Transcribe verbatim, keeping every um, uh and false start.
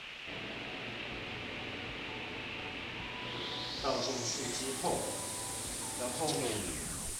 倒进去之后，然后